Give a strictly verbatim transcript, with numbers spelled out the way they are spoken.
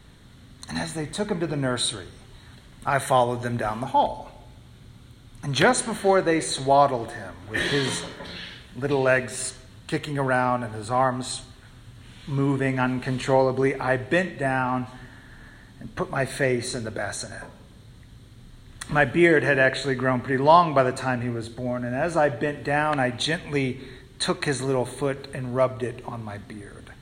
And as they took him to the nursery, I followed them down the hall. And just before they swaddled him with his little legs kicking around and his arms moving uncontrollably, I bent down and put my face in the bassinet. My beard had actually grown pretty long by the time he was born, and as I bent down, I gently took his little foot and rubbed it on my beard.